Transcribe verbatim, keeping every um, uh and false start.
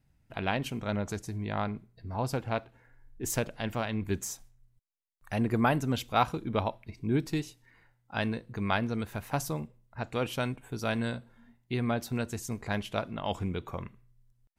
allein schon dreihundertsechzig Milliarden im Haushalt hat, ist halt einfach ein Witz. Eine gemeinsame Sprache überhaupt nicht nötig. Eine gemeinsame Verfassung hat Deutschland für seine ehemals hundertsechzehn Kleinstaaten auch hinbekommen.